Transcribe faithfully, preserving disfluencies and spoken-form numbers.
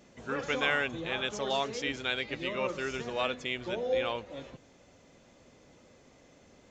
group in there, and, and it's a long season. I think if you go through, there's a lot of teams that, you know,